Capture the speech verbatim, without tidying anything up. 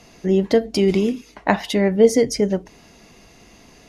relieved of duty after a visit to the